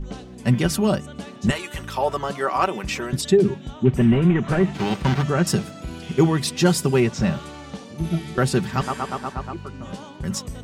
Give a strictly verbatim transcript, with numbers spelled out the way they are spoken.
And guess what? Now you can call them on your auto insurance too with the Name Your Price tool from Progressive. It works just the way it sounds. Progressive Health Insurance